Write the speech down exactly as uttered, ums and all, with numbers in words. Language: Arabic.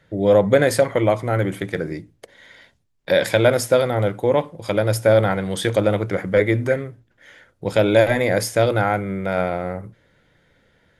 وربنا يسامحه اللي اقنعني بالفكره دي. آه، خلاني استغنى عن الكوره، وخلاني استغنى عن الموسيقى اللي انا كنت بحبها جدا، وخلاني استغنى عن